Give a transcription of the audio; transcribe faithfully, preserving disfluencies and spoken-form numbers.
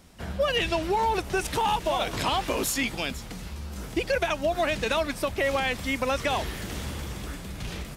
What in the world is this combo? What a combo sequence. He could have had one more hit. That would have been so K Y S G, but let's go.